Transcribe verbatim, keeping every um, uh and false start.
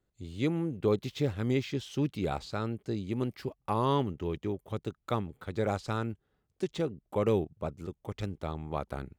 یِم دوتہِ چھِ ہمیشہِ سوٗتی آسان تہٕ یِمن چھُ عام دوتیٚو کھۄتہٕ کم کھجر آسان تہٕ چھےٚ گۄڈَو بدلہٕ کۄٹھٮ۪ن تام واتان۔